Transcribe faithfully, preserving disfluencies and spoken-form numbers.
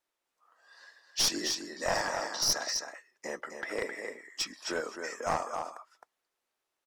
She is now excited and prepared to throw it off.